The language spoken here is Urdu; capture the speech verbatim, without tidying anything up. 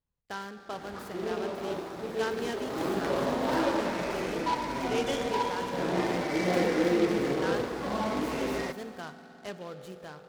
کپتان پون سہلاوت نے کامیابی کے ساتھ ریڈر کے ساتھ سیزن کا ایوارڈ جیتا۔